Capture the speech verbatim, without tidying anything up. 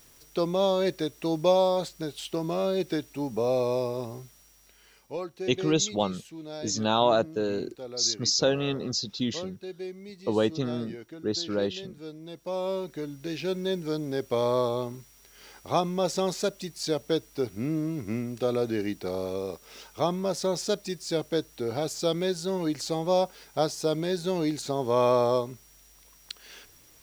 L'estomac était tout bas, l'estomac était tout bas. Icarus one is now at the Smithsonian Institution, awaiting restoration. Ramassant sa petite serpette, hum, hum, Taladerita. Ramassant sa petite serpette, à sa maison il s'en va, à sa maison il s'en va.